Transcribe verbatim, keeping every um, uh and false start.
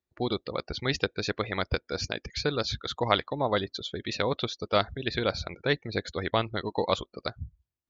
puudutavates mõistetes ja põhimõtetes, näiteks selles, kas kohalik omavalitsus võib ise otsustada, millise ülesande täitmiseks tohib andmekogu asutada.